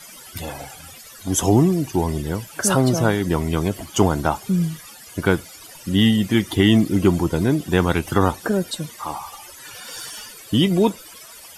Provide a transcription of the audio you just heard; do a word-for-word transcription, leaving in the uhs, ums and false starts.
예, 무서운 조항이네요. 그렇죠. 상사의 명령에 복종한다. 음. 그러니까 니들 개인 의견보다는 내 말을 들어라. 그렇죠. 아, 이 뭐